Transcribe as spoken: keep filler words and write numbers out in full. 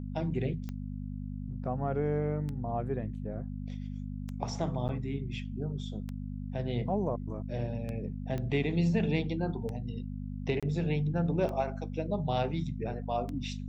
Hangi renk? Damarım mavi renk ya. Aslında mavi değilmiş biliyor musun? Hani Allah Allah. eee, hani derimizin renginden dolayı hani derimizin renginden dolayı arka planda mavi gibi. Hani mavi işlem